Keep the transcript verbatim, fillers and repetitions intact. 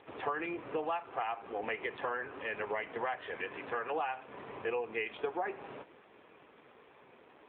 Turning the left prop will make it turn in the right direction. If you turn the left, it'll engage the right